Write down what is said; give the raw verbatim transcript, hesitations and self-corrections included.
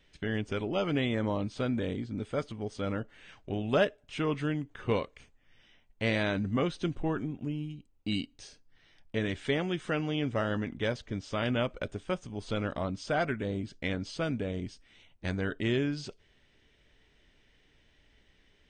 Experience at eleven a m on Sundays in the Festival Center will let children cook and, most importantly, eat. In a family-friendly environment, guests can sign up at the Festival Center on Saturdays and Sundays, and there is